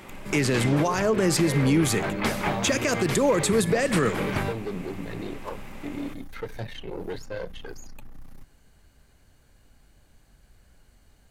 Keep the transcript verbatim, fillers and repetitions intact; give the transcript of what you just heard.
is as wild as his music. Check out the door to his bedroom. London with many of the professional researchers.